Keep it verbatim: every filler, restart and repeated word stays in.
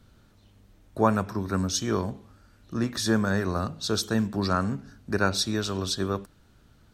Quant a programació, l'X M L s'està imposant gràcies a la seva